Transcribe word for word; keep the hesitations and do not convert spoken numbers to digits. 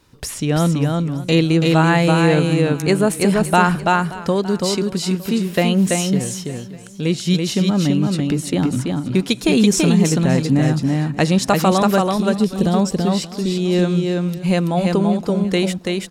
Pisciano, Pisciano ele, ele vai, vai exacerbar, exacerbar todo, todo tipo de vivência, vivência legitimamente pisciano. E o que, que é, que isso, que é na, isso realidade, na realidade, né? né? A gente está falando, tá falando aqui de trânsitos que, que remontam um contexto